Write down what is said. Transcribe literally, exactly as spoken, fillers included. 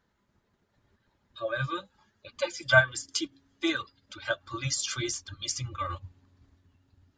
However, a taxi driver's tip failed to help police trace the missing girl.